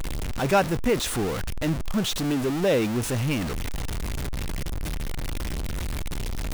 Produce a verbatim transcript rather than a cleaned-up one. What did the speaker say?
I got the pitchfork and punched him in the leg with the handle.